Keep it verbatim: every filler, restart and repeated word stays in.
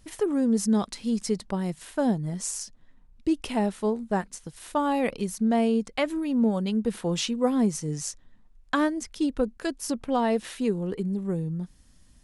If the room is not heated by a furnace, be careful that the fire is made every morning before she rises, and keep a good supply of fuel in the room.